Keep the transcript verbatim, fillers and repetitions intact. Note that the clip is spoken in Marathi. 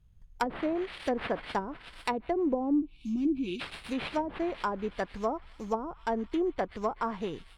असेल तर सत्ता, ॲटम बॉम्ब म्हणजे विश्वाचे आदितत्व वा अंतिम तत्व आहे.